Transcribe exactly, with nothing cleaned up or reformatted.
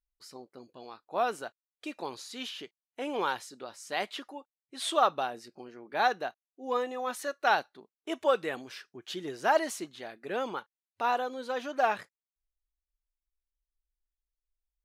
solução tampão aquosa, que consiste em um ácido acético e sua base conjugada, o ânion acetato. E podemos utilizar esse diagrama para nos ajudar.